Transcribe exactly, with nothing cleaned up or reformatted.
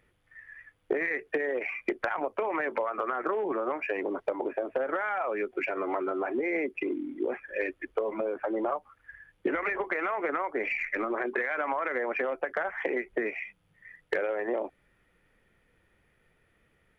Este, que estábamos todos medio para abandonar el rubro, ¿no? Ya hay unos estamos que se han cerrado y otros ya nos mandan más leche y bueno, este, todos medio desanimados. Y el hombre dijo que no, que no, que, que no nos entregáramos ahora que hemos llegado hasta acá, este, que ahora veníamos.